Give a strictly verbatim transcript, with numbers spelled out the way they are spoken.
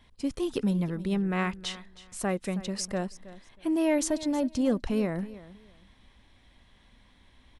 Do you think it may never be a match? Sighed Francesca. And they are such an ideal pair.